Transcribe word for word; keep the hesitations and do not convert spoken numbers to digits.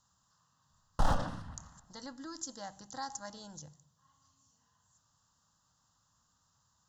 да люблю тебя петра творенье